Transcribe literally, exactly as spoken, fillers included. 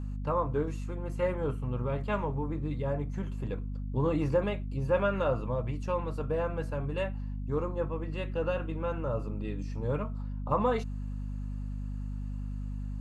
Tamam, dövüş filmi sevmiyorsundur belki ama bu bir yani kült film. Bunu izlemek izlemen lazım abi. Hiç olmasa beğenmesen bile yorum yapabilecek kadar bilmen lazım diye düşünüyorum. Ama işte